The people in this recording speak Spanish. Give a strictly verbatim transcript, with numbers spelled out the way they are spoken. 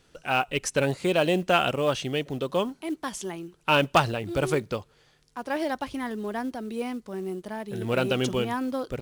A extranjeralenta arroba gmail punto com. En Passline. Ah, en Passline, mm. perfecto. A través de la página del Morán también pueden entrar y el Morán también pueden.